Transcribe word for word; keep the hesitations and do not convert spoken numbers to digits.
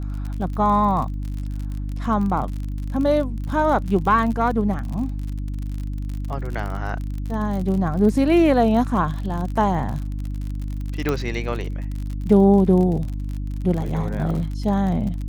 แล้วก็ทำแบบถ้าไม่ถ้าแบบอยู่บ้านก็ดูหนังอ๋อดูหนังฮะใช่ดูหนังดูซีรีส์อะไรเงี้ยค่ะแล้วแต่พี่ดูซีรีส์เกาหลีไหมดูดูดูหลายอย่างเลยใช่